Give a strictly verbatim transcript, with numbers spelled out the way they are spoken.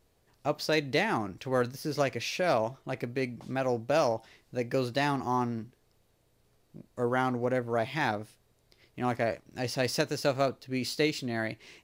upside down to where this is like a shell, like a big metal bell that goes down on around whatever I have. You know, like I, I, I set this stuff up to be stationary,